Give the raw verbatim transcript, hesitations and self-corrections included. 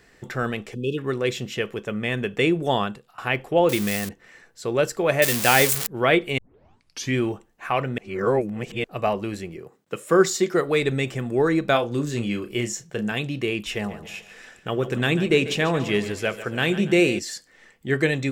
term and committed relationship with a man that they want, a high quality man. So let's go ahead and dive right into how to make him about losing you. The first secret way to make him worry about losing you is the ninety day challenge. Now what the ninety day challenge is, is that for ninety days, you're going to do